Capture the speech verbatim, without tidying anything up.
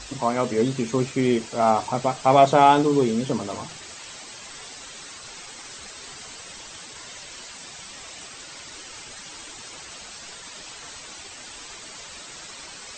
朋友，比如一起出去啊爬爬爬爬山、露露营什么的吗？